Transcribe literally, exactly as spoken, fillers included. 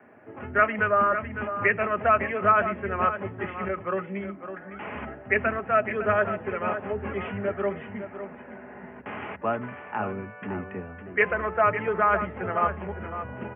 Zdravíme vás, dvacátého pátého září se na vás moc těšíme v Rožný. dvacátého pátého září se na vás moc těšíme v Rožný. One hour later. dvacátého pátého září se na vás moc